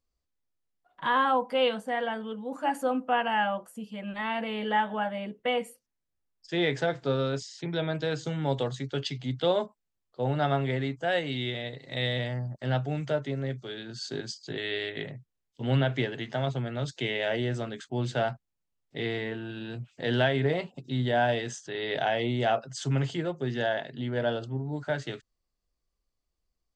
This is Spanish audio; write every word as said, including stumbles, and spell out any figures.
Ah, ok, o sea, las burbujas son para oxigenar el agua del pez. Sí, exacto. Es- simplemente es un motorcito chiquito con una manguerita y eh, eh, en la punta tiene pues este como una piedrita más o menos que ahí es donde expulsa el, el aire y ya este ahí ah, sumergido pues ya libera las burbujas y